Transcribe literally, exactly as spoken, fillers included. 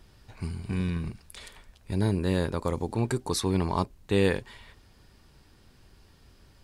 うん、うん、いやなんでだから僕も結構そういうのもあって